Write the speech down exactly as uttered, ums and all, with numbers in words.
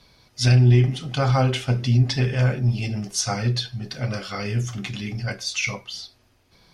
Seinen Lebensunterhalt verdiente er in jenem Zeit mit einer Reihe von Gelegenheitsjobs.